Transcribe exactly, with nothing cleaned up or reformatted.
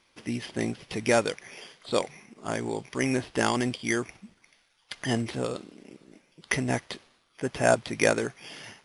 these things together. So I will bring this down in here and uh, connect the tab together.